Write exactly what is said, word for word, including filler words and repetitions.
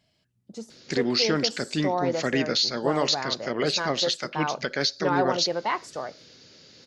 Atribucions que tinc conferides segons els que estableixen els estatuts d'aquesta universitat.